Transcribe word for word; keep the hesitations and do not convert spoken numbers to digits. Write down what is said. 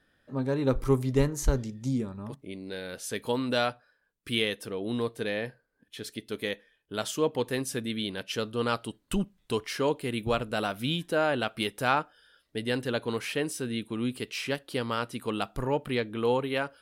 Magari la provvidenza di Dio, no? In uh, seconda Pietro uno tre c'è scritto che la sua potenza divina ci ha donato tutto ciò che riguarda la vita e la pietà mediante la conoscenza di colui che ci ha chiamati con la propria gloria